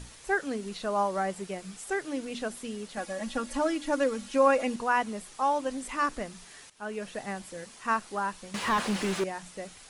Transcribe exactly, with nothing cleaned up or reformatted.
Certainly we shall all rise again. Certainly we shall see each other, and shall tell each other with joy and gladness all that has happened, Alyosha answered, half laughing, half enthusiastic.